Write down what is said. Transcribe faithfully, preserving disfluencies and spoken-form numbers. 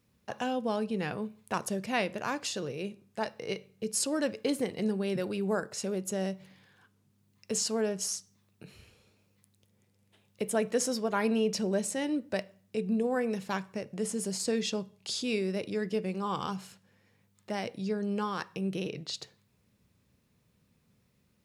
oh, well, you know, that's okay. But actually, that it, it sort of isn't in the way that we work. So it's a, it's sort of, it's like, this is what I need to listen, but ignoring the fact that this is a social cue that you're giving off, that you're not engaged.